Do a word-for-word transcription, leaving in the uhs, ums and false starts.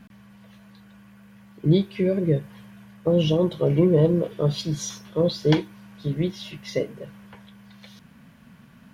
Lycurgue engendre lui-même un fils, Ancée, qui lui succède.